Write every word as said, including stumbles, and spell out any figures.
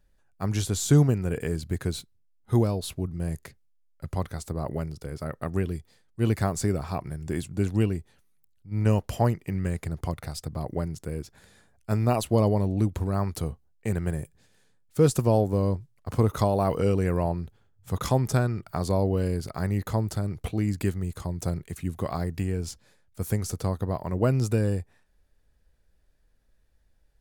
I'm just assuming that it is because who else would make a podcast about Wednesdays? I, I really, really can't see that happening. There's, there's really no point in making a podcast about Wednesdays. And that's what I want to loop around to in a minute. First of all, though, I put a call out earlier on for content. As always, I need content. Please give me content if you've got ideas for things to talk about on a Wednesday.